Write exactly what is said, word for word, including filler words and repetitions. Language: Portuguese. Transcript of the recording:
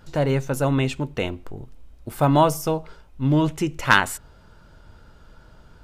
tarefas ao mesmo tempo. O famoso multitask.